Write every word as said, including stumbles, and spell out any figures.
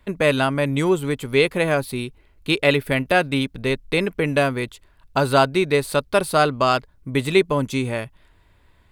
ਦਿਨ ਪਹਿਲਾਂ ਮੈਂ ਨਿਊਜ਼ ਵਿੱਚ ਵੇਖ ਰਿਹਾ ਸੀ ਕਿ ਐਲੀਫੈਂਟਾ ਦੀਪ ਦੇ ਤਿੰਨ ਪਿੰਡਾਂ ਵਿੱਚ ਆਜ਼ਾਦੀ ਦੇ ਸੱਤਰ ਸਾਲ ਬਾਅਦ ਬਿਜਲੀ ਪਹੁੰਚੀ ਹੈ।